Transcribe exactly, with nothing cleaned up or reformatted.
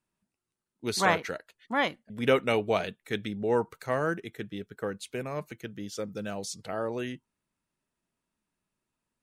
with Star right. Trek. Right. We don't know what. Could be more Picard. It could be a Picard spinoff. It could be something else entirely.